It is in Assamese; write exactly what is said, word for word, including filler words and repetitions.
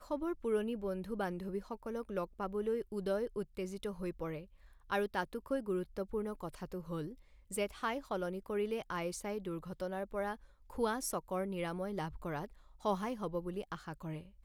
উৎসৱৰ পুৰণি বন্ধু বান্ধৱীসকলক লগ পাবলৈ উদয় উত্তেজিত হৈ পৰে আৰু তাতোকৈ গুৰুত্বপূৰ্ণ কথাটো হ'ল যে ঠাই সলনি কৰিলে আয়েশাই দুৰ্ঘটনাৰ পৰা খোৱা চঁকৰ নিৰাময় লাভ কৰাত সহায় হ'ব বুলি আশা কৰে।